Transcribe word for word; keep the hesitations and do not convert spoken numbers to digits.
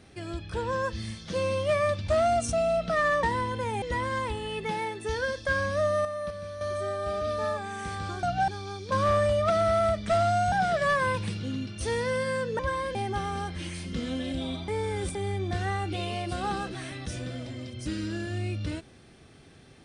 消えてしまわないでずっとずっとこの想いは暗いいつまでもいつまでも続いて